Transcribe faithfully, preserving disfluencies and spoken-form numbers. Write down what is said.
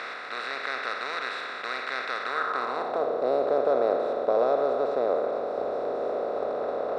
Dos encantadores, do encantador perita e encantamentos. Palavras da Senhora.